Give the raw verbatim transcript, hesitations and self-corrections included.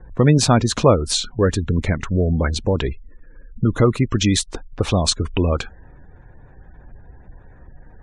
From inside his clothes, where it had been kept warm by his body, Mukoki produced the flask of blood.